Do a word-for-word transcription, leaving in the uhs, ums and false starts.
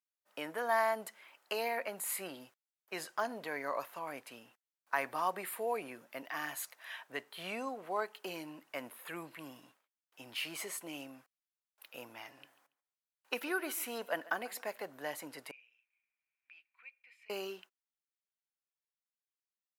In the land, air and sea is under your authority. I bow before you and ask that you work in and through me. In Jesus' name, amen. If you receive an unexpected blessing today, be quick to say,